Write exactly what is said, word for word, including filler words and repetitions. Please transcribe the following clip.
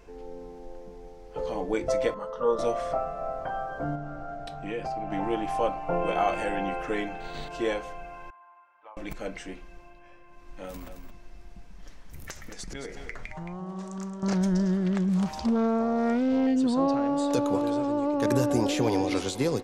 I can't wait to get my clothes off. Yeah, it's going to be really fun. We're out here in Ukraine, Kiev, lovely country. Um, let's do it. Так вот, когда ты ничего не можешь сделать,